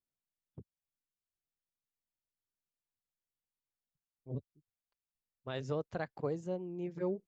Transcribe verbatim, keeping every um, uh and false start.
O- Mas outra coisa nível